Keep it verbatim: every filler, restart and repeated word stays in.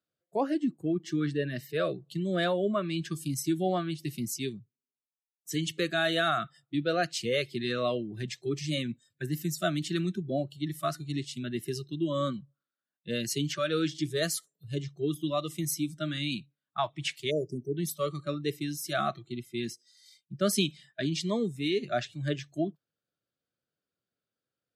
Qual head coach hoje da N F L que não é ou uma mente ofensiva ou uma mente defensiva? Se a gente pegar aí a Bill Belichick, ele é lá o head coach G M, mas defensivamente ele é muito bom. O que ele faz com aquele time? A defesa todo ano. É, se a gente olha hoje diversos head coaches do lado ofensivo também. Ah, o Pete Carroll tem todo um histórico com aquela defesa de Seattle que ele fez. Então, assim, a gente não vê, acho que um head coach